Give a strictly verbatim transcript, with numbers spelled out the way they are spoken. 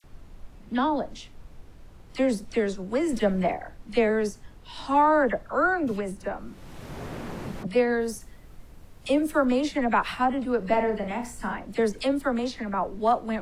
knowledge. There's, there's wisdom there. There's hard-earned wisdom. There's information about how to do it better the next time. There's information about what went